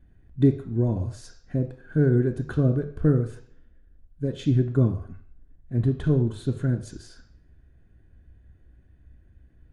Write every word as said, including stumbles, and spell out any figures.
Dick Ross had heard at the club at Perth that she had gone, and had told Sir Francis.